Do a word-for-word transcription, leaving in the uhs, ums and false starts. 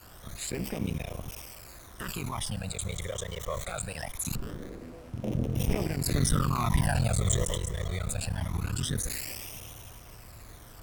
Szybko minęło. Takie właśnie będziesz mieć wrażenie po każdej lekcji. Program sponsorowała piekarnia Zubrzyckiej, znajdująca się na rogu Radziszewskiej.